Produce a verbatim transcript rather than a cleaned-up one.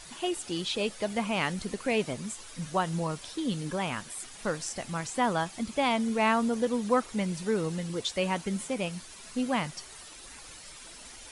A hasty shake of the hand to the Cravens, and one more keen glance, first at Marcella, and then round the little workman's room in which they had been sitting, he went.